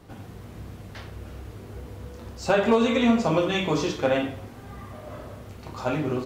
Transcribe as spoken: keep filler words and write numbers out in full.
psychologically हम समझने की कोशिश करें तो खाली विरोध